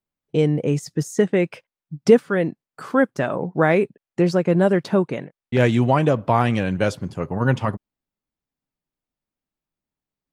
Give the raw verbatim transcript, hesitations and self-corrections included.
in a specific different crypto, right? There's like another token. Yeah, you wind up buying an investment token. We're going to talk about